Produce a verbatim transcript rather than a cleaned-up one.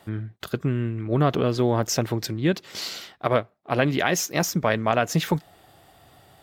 im dritten Monat oder so hat es dann funktioniert. Aber allein die ersten beiden Male hat es nicht funktioniert.